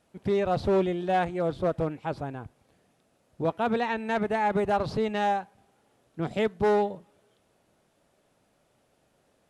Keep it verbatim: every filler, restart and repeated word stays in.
في رسول الله أسوة حسنة. وقبل أن نبدأ بدرسنا نحب